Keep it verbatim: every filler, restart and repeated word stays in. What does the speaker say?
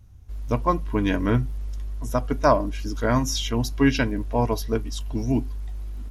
"Dokąd płyniemy?" zapytałem, ślizgając się spojrzeniem po rozlewisku wód.